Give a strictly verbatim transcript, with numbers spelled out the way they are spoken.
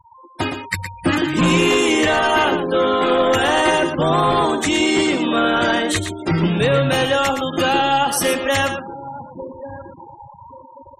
Ira não é bom demais. O meu melhor lugar sempre é